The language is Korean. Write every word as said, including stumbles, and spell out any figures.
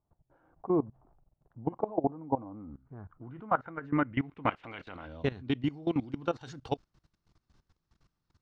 그 물가가 오르는 거는 예. 우리도 마찬가지지만 미국도 마찬가지잖아요. 예. 근데 미국은 우리보다 사실 더